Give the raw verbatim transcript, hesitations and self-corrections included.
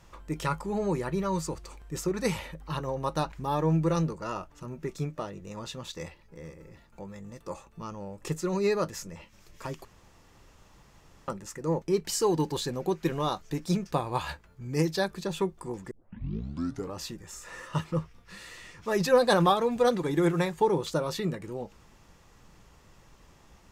で、脚本をやり直そうと。で、それで、あの、また、マーロン・ブランドがサムペ・キンパーに電話しまして、えー、ごめんねと。まあ、あの、結論を言えばですね、解雇なんですけど、エピソードとして残ってるのは、ペ・キンパーはめちゃくちゃショックを受けたらしいです。あの、まあ、一応なんかマーロン・ブランドがいろいろね、フォローしたらしいんだけど、